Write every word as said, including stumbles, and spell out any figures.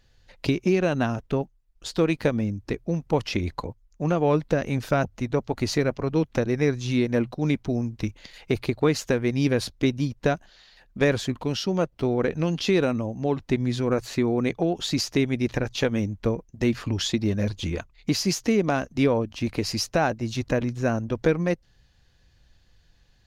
che era nato storicamente un po' cieco. Una volta, infatti, dopo che si era prodotta l'energia in alcuni punti e che questa veniva spedita verso il consumatore, non c'erano molte misurazioni o sistemi di tracciamento dei flussi di energia. Il sistema di oggi, che si sta digitalizzando, permette